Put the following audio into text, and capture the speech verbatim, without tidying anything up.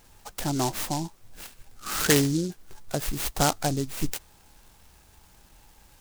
qu'un enfant, Shein, assista à l'exécution.